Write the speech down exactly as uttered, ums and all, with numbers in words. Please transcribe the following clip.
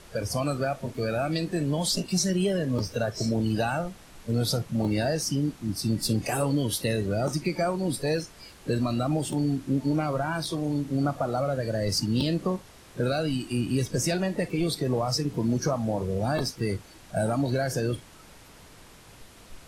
personas, ¿verdad? Porque verdaderamente no sé qué sería de nuestra comunidad, de nuestras comunidades sin, sin, sin cada uno de ustedes, ¿verdad? Así que cada uno de ustedes les mandamos un, un, un abrazo, un, una palabra de agradecimiento, ¿verdad? Y, y, y especialmente a aquellos que lo hacen con mucho amor, ¿verdad? Este, damos gracias a Dios